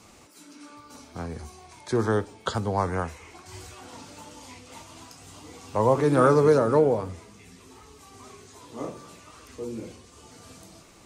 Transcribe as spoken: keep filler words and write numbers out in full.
哎呀，就是看动画片。老高，给你儿子喂点肉啊。啊，真的。